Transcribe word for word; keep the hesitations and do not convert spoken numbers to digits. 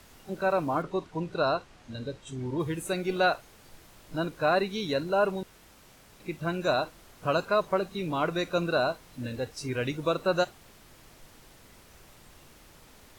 ಅಹಂಕಾರ ಮಾಡ್ಕೋತ್ ಕುಂತ್ರ ನಂಗ ಚೂರು ಹಿಡ್ಸಂಗಿಲ್ಲ. ನನ್ ಕಾರಿಗೆ ಎಲ್ಲಾರ ಮುಂದ ಫಳಕ ಫಳಕಿ ಮಾಡ್ಬೇಕಂದ್ರ ನಂಗ ಚಿರಡಿಗ್ ಬರ್ತದ.